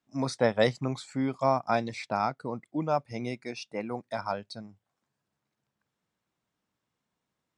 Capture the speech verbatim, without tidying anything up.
muss der Rechnungsführer eine starke und unabhängige Stellung erhalten.